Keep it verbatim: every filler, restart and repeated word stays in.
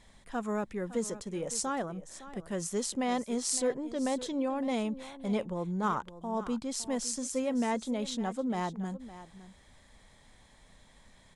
Cover up your visit to the asylum, because this man is certain to mention your name, and it will not all be dismissed as the imagination of a madman.